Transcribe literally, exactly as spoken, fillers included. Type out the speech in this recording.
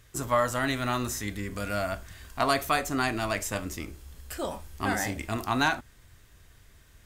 of ours aren't even on the C D, but uh, I like Fight Tonight and I like seventeen. Cool. On All the right. C D. On, on that.